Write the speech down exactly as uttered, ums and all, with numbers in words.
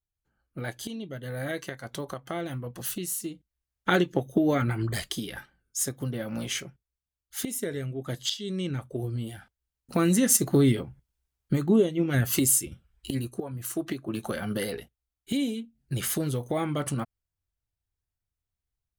lakini badala yake akatoka pale ambapo fisi alipokuwa anamdakia. Sekunde ya mwisho, fisi alianguka chini na kuumia. Kuanzia siku hiyo, miguu ya nyuma ya fisi ilikuwa mifupi kuliko ya mbele. Hii ni funzo kwamba tuna